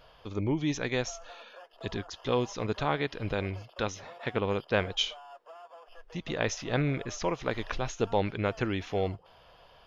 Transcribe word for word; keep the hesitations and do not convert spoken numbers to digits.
of the movies, I guess. It explodes on the target and then does a heck of a lot of damage. D P I C M is sort of like a cluster bomb in artillery form.